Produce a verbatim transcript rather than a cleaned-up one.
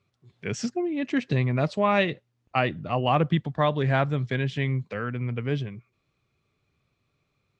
This is going to be interesting, and that's why I a lot of people probably have them finishing third in the division.